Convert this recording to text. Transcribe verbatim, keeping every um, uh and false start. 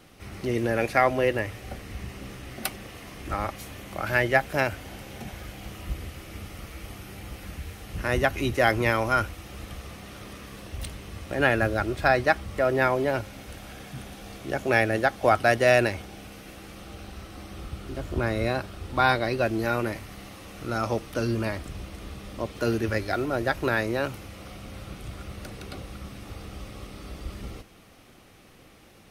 Nhìn này đằng sau bên này. Đó, có hai jack ha. Hai jack y chang nhau ha. Cái này là gắn sai jack cho nhau nhá. Jack này là jack quạt laser này. Jack này á, ba cái gần nhau này là hộp từ này. Hộp từ thì phải gắn vào jack này nhá.